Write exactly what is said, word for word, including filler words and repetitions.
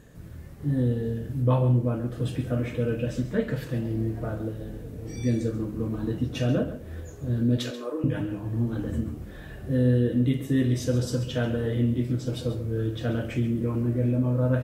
በአሁኑ ባሉት ሆስፒታሎች ደረጃ ሲታይ ከፍተኛ የሚባል ገንዘብ ነው ብሎ ማለት ይቻላል መጨመሩ እንዳለ ሆኖ ማለት ነው እንዴት ሊሰበሰብ ቻለ እንዴት መሰብሰብ ቻላችሁ የሚለውን ነገር ለማብራራት